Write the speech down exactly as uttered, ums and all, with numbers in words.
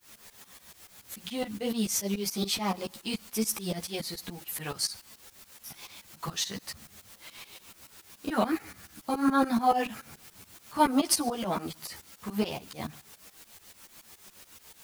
För Gud bevisade ju sin kärlek ytterst i att Jesus dog för oss på korset. Ja, om man har kommit så långt på vägen